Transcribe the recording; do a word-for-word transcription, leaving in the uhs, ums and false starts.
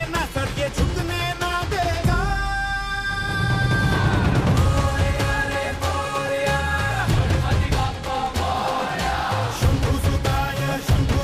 ना सर ये झुकने ना देगा।